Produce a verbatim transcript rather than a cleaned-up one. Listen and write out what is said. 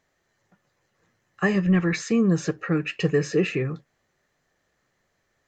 I have never seen this approach to this issue.